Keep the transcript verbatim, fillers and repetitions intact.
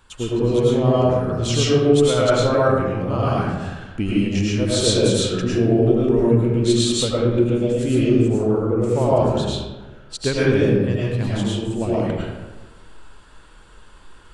With closing honor, the circumstance argument and I, being have sense, are too old and broken to be suspected of any feeling for her but a father's, step in and counsel flight.